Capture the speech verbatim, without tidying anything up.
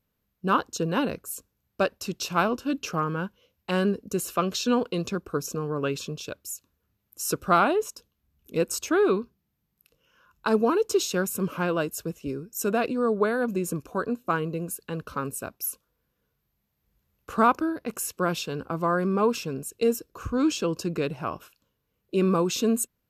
not genetics, but to childhood trauma and dysfunctional interpersonal relationships. Surprised? It's true. I wanted to share some highlights with you so that you're aware of these important findings and concepts. Proper expression of our emotions is crucial to good health. Emotions